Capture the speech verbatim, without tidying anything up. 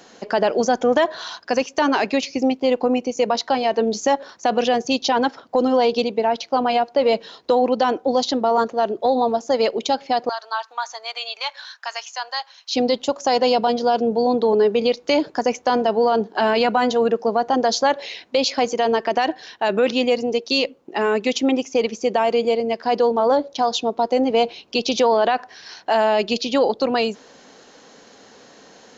kadar uzatıldı. Kazakistan Göç Hizmetleri Komitesi Başkan Yardımcısı Sabırjan Seyitcanov konuyla ilgili bir açıklama yaptı ve doğrudan ulaşım bağlantılarının olmaması ve uçak fiyatlarının artması nedeniyle Kazakistan'da şimdi çok sayıda yabancıların bulunduğunu belirtti. Kazakistan'da bulunan e, yabancı uyruklu vatandaşlar beş Haziran'a kadar e, bölgelerindeki e, göçmenlik servisi dairelerine kaydolmalı, çalışma pateni ve geçici olarak e, geçici oturma izni